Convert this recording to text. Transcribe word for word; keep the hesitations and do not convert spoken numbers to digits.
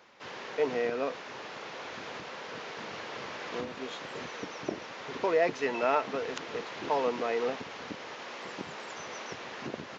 inhaler. We'll just, there's probably eggs in that, but it's, it's pollen mainly.